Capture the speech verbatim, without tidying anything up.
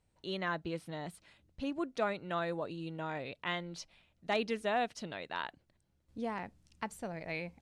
in our business, people don't know what you know, and they deserve to know that. Yeah, absolutely.